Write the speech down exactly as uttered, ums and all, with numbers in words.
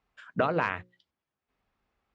Đó là